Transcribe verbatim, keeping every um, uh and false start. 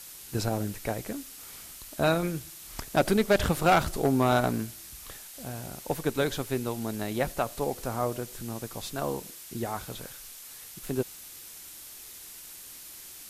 de zaal in te kijken. Um, nou, toen ik werd gevraagd om uh, uh, of ik het leuk zou vinden om een uh, Jefta-talk te houden, toen had ik al snel ja gezegd. Ik vind het